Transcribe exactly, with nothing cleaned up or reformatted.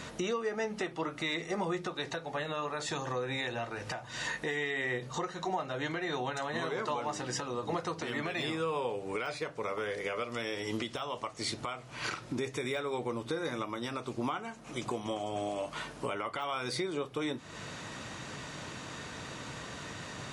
Y obviamente porque hemos visto que está acompañando a Horacio Rodríguez Larreta. Eh, Jorge, ¿cómo anda? Bienvenido, buena mañana, bien, Gustavo Massa le saluda. ¿Cómo está usted? Bienvenido. Bienvenido, gracias por haber, haberme invitado a participar de este diálogo con ustedes en la mañana tucumana. Y como bueno, lo acaba de decir, yo estoy en